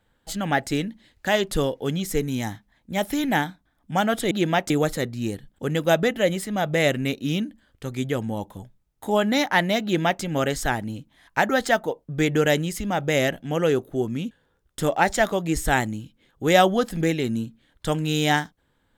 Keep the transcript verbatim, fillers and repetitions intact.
wachno matin kaeto onyise niya, nyathina, mano to gima tiwacho adier, onego abed ranyisi maber ne in to gi jomoko. Kone ane gima timore sani, adwa chako bedo ranyisi maber moloyo kuomi, to achako gi sani. We awuoth mbeleni, to ng'iya.